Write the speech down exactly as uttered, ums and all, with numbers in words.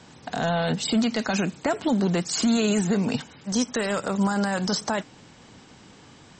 що діти кажуть, тепло буде цієї зими? Діти в мене достатньо